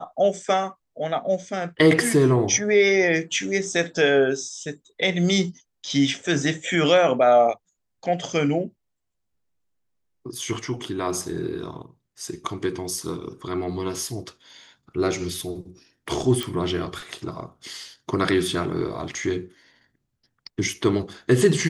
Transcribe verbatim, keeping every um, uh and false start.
enfin, on a enfin pu Excellent. tuer, tuer cette, euh, cet ennemi qui faisait fureur bah, contre nous. Surtout qu'il a ses, euh, ses compétences euh, vraiment menaçantes. Là, je me sens trop soulagé après qu'il a, qu'on a réussi à le, à le tuer. Justement. Essaie de